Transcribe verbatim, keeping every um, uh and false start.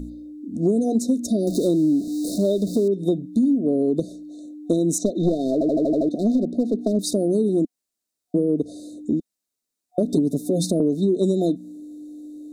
went on TikTok and called her the B-word, and said, yeah, I, I, I had a perfect five-star rating, and word with a four-star review, and then, like,